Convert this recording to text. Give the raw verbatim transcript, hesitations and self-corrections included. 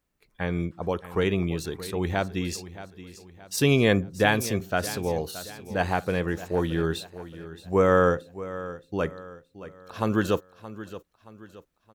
and about creating music. So we have these singing and dancing festivals that happen every four years, where like hundreds of hundreds of hundreds of